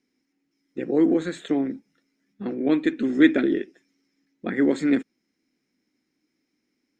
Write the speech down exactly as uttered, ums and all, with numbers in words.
The boy was strong and wanted to retaliate, but he was ineffective.